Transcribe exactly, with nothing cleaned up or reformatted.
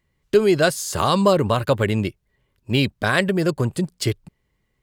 Shirt మీద సాంబారు మరక పడింది. నీ ప్యాంటు మీద కొంచెం చట్నీ.